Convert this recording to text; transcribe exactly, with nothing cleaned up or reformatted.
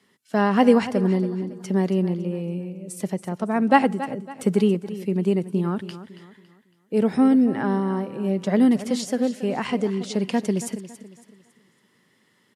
فهذه واحدة من التمارين اللي استفدتها. طبعا بعد التدريب في مدينة نيويورك يروحون يجعلونك تشتغل في أحد الشركات اللي ست